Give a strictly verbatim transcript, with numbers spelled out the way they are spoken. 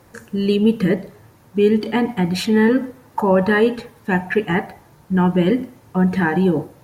Limited built an additional cordite factory at Nobel, Ontario.